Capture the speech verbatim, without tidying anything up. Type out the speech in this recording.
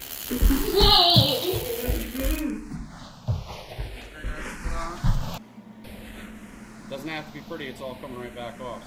Doesn't have to be pretty, it's all coming right back off.